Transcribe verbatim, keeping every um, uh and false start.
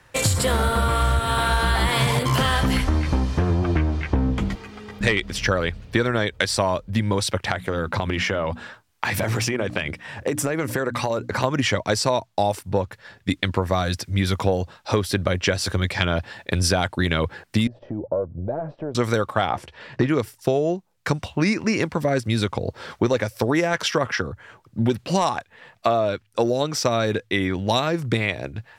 Hey, it's Charlie. The other night, I saw the most spectacular comedy show I've ever seen, I think. It's not even fair to call it a comedy show. I saw Off Book, the improvised musical hosted by Jessica McKenna and Zach Reno. These two are masters of their craft. They do a full, completely improvised musical with like a three-act structure with plot uh, alongside a live band